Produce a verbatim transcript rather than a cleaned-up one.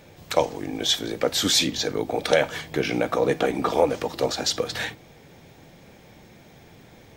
Oh, il ne se faisait pas de soucis, il savait au contraire que je n'accordais pas une grande importance à ce poste.